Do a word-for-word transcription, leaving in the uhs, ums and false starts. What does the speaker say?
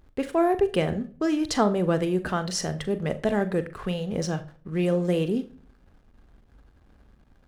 Before I begin, will you tell me whether you condescend to admit that our good queen is a real lady?